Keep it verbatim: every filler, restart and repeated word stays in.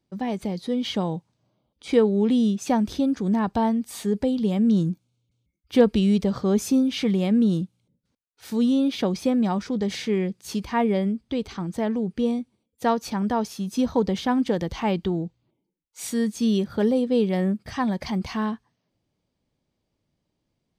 外在遵守，却无力像天主那般慈悲怜悯。这比喻的核心是怜悯。福音首先描述的是其他人对躺在路边遭强盗袭击后的伤者的态度。司祭和肋未人看了看他，